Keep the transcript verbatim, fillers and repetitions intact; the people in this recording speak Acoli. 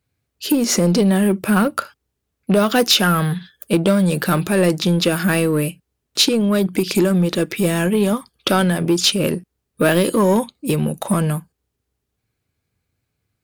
Ki i Centenary Park, dok acam idonyo i Kampala Jinja Highway ci ingwec pi kilomita pyer aryo ton abicel wek i o i Mukono.